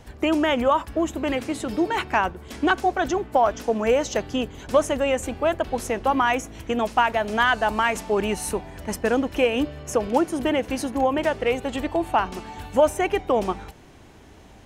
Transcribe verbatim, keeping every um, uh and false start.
tem o melhor custo-benefício do mercado. Na compra de um pote como este aqui, você ganha cinquenta por cento a mais e não paga nada a mais por isso. Tá esperando o quê, hein? São muitos benefícios do ômega três da Divicon Pharma. Você que toma